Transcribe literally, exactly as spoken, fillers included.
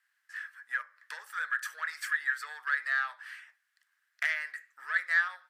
You know, both of them are twenty-three years old right now. And right now,